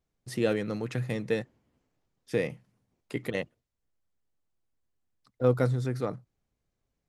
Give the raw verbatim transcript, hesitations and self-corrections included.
sigue habiendo mucha gente, sí, que cree. Educación sexual.